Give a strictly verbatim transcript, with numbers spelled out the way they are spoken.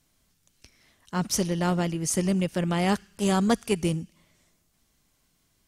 आप सल्लल्लाहु अलैहि वसल्लम ने फरमाया, क़यामत के दिन